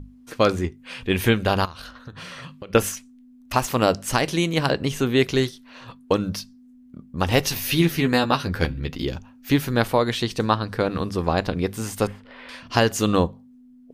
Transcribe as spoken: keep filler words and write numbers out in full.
quasi den Film danach. Und das passt von der Zeitlinie halt nicht so wirklich und man hätte viel, viel mehr machen können mit ihr. Viel, viel mehr Vorgeschichte machen können und so weiter. Und jetzt ist es das halt so eine